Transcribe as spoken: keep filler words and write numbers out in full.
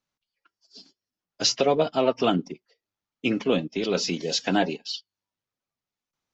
Es troba a l'Atlàntic, incloent-hi les illes Canàries.